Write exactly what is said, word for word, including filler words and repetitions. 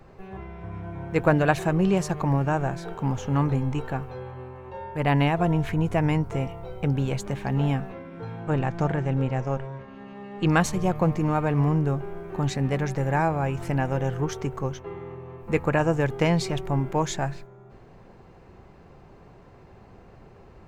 de cuando las familias acomodadas, como su nombre indica, veraneaban infinitamente en Villa Estefanía o en la Torre del Mirador, y más allá continuaba el mundo con senderos de grava y cenadores rústicos, decorado de hortensias pomposas,